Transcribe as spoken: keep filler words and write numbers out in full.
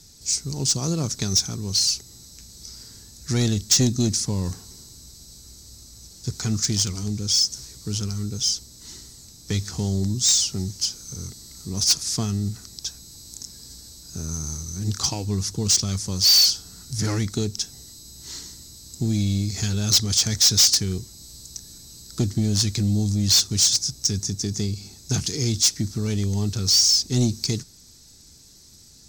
Sure. Also, other Afghans had was really too good for the countries around us, the neighbors around us. Big homes and uh, lots of fun. And, uh, in Kabul, of course, life was very good. We had as much access to good music and movies, which is the, the, the, the, that age people really want as any kid.